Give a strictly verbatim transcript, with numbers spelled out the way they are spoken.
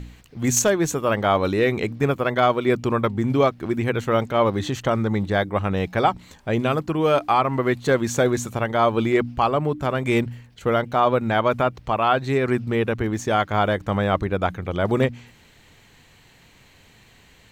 විස්සයි විස්ස තරංගාවලියෙන් එක්දින තරංගාවලිය තුනට බිඳුවක් විදිහට ශ්‍රී ලංකාව විශිෂ්ටාන්දමින් ජයග්‍රහණය කළා. අයින් අනතුරුව ආරම්භ වෙච්ච විස්සයි විස්ස තරංගාවලියේ පළමු තරඟයෙන් ශ්‍රී ලංකාව නැවතත් පරාජය රිද්මයට පිවිසි ආකාරයක් තමයි අපිට දක්නට ලැබුණේ.